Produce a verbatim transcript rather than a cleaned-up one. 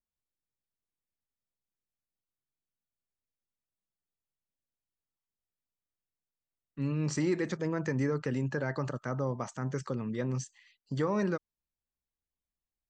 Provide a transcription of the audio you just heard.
Mm, sí, de hecho tengo entendido que el Inter ha contratado bastantes colombianos. Yo en lo